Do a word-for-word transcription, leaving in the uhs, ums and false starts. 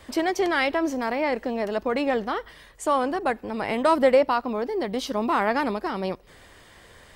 சின்ன சின்ன ஐட்டம்ஸ் நிறைய இருக்குங்க இதில், பொடிகள் தான். ஸோ வந்து பட் நம்ம எண்ட் ஆஃப் த டே பார்க்கும்பொழுது இந்த டிஷ் ரொம்ப அழகாக நமக்கு அமையும்.